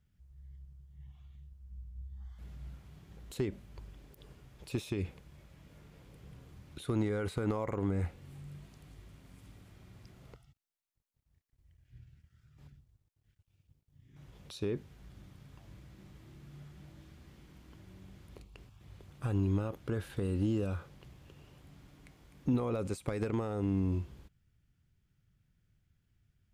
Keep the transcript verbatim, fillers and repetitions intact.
Sí, sí, sí. Su universo enorme. Sí. Anima preferida. No, las de Spider-Man.